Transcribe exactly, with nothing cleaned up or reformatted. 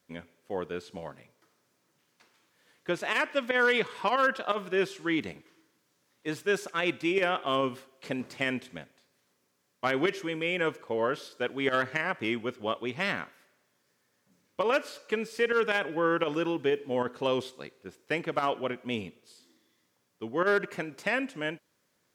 for this morning. Because at the very heart of this reading is this idea of contentment, by which we mean, of course, that we are happy with what we have. But let's consider that word a little bit more closely to think about what it means. The word contentment